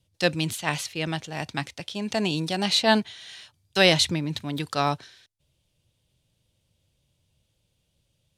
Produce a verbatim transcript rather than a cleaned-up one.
több mint száz filmet lehet megtekinteni ingyenesen, olyasmi, mint mondjuk a